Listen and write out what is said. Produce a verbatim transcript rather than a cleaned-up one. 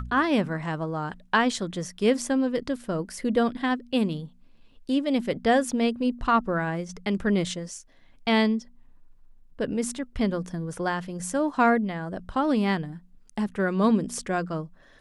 I ever have a lot, I shall just give some of it to folks who don't have any, even if it does make me pauperized and pernicious, and—" But Mister Pendleton was laughing so hard now that Pollyanna, after a moment's struggle,